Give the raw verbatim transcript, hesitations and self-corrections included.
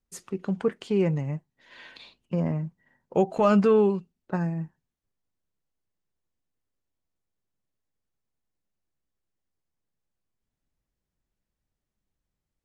explicam por quê, né? É. Ou quando. É,